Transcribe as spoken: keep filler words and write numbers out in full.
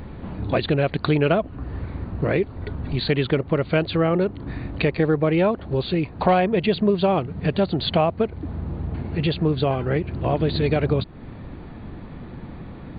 Well, he's going to have to clean it up, right? He said he's going to put a fence around it, kick everybody out. We'll see. Crime, it just moves on. It doesn't stop it. It just moves on, right? Obviously, they got to go.